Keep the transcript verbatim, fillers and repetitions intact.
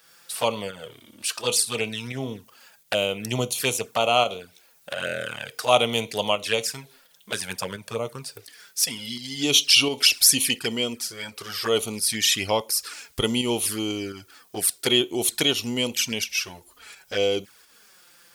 de forma esclarecedora nenhum, uh, nenhuma defesa parar uh, claramente Lamar Jackson, mas eventualmente poderá acontecer. Sim, e este jogo especificamente entre os Ravens e os Seahawks, para mim houve, houve, tre- houve três momentos neste jogo. Uh,